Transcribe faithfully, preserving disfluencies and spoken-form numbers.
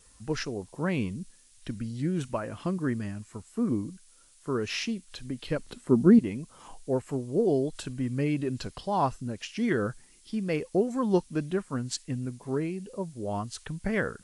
bushel of grain to be used by a hungry man for food, for a sheep to be kept for breeding, or for wool to be made into cloth next year, he may overlook the difference in the grade of wants compared.